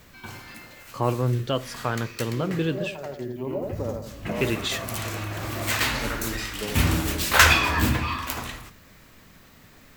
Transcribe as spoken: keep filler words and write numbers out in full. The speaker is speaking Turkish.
Karbonhidrat kaynaklarından biridir. Pirinç.